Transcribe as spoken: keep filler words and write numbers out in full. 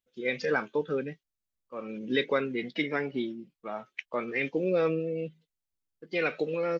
thì em sẽ làm tốt hơn đấy. Còn liên quan đến kinh doanh thì và còn em cũng um, tất nhiên là cũng uh,